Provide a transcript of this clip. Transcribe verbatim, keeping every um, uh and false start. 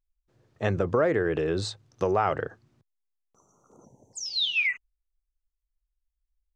And the brighter it is, the louder.